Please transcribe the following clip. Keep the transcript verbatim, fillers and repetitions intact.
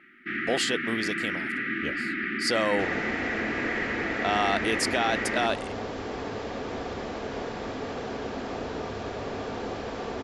bullshit movies that came after it. Yes. So uh, it's got. Uh,